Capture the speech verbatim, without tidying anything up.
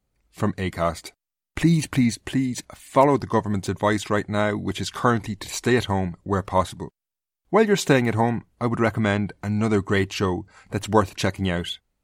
from Acast. Please, please, please follow the government's advice right now, which is currently to stay at home where possible. While you're staying at home, I would recommend another great show that's worth checking out.